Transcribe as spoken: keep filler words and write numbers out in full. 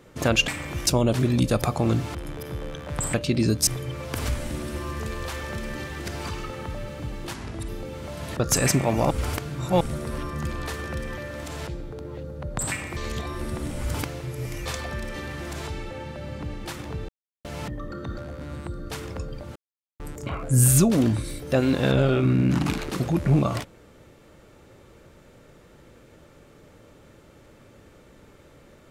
Dann zweihundert Milliliter Packungen. Hat hier diese was zu essen brauchen wir auch. Oh. So, dann ähm, guten Hunger.